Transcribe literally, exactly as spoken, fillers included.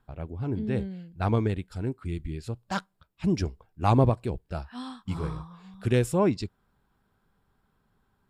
라고 하는데 음. 남아메리카는 그에 비해서 딱 한 종 라마밖에 없다 이거예요. 아. 그래서 이제